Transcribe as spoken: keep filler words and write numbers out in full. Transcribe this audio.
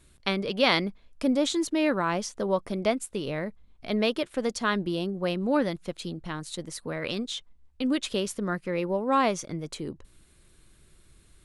And again, conditions may arise that will condense the air and make it for the time being weigh more than fifteen pounds to the square inch, in which case the mercury will rise in the tube.